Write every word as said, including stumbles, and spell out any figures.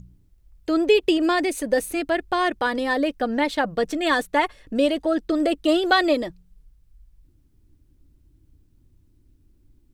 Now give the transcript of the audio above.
तुं'दी टीमा दे सदस्यें पर भार पाने आह्‌ले कम्मै शा बचने आस्तै मेरे कोल तुं'दे केईं ब्हान्ने न।